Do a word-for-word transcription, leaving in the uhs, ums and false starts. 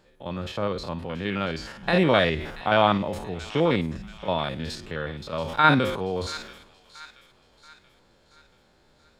on the show at some point, who knows. Anyway, I am, of course, joined by Mister Kira himself, and, of course,